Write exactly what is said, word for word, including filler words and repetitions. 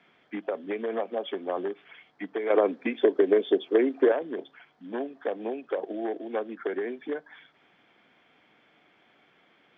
y también en las nacionales, y te garantizo que en esos veinte años nunca, nunca hubo una diferencia